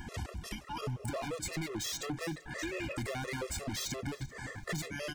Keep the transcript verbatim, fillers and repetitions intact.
The other team was stupid. The guy on the team was stupid. Because it meant